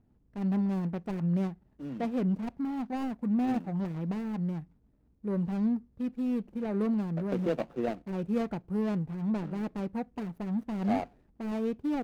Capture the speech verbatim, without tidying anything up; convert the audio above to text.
การทำงานประจำเนี่ยจะเห็นชัดมากว่าคุณแม่ของหลายบ้านเนี่ยรวมทั้งพี่ๆที่เราร่วมงานด้วยไปเที่ยวกับเพื่อนไปเที่ยวกับเพื่อนทั้งแบบว่าไปพบปะสังสรรค์ไปเที่ยว